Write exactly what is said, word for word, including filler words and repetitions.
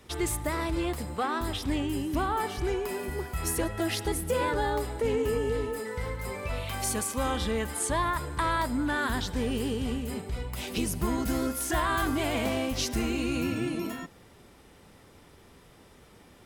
Станет важным, важным все то, что сделал ты. Все сложится однажды, и сбудутся мечты.